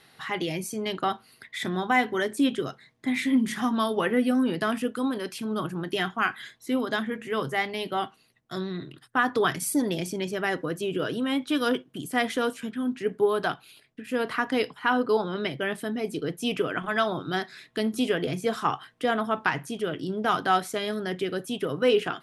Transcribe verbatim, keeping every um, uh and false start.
还联系那个什么外国的记者，但是你知道吗？我这英语当时根本就听不懂什么电话，所以我当时只有在那个嗯发短信联系那些外国记者，因为这个比赛是要全程直播的，就是他可以他会给我们每个人分配几个记者，然后让我们跟记者联系好，这样的话把记者引导到相应的这个记者位上，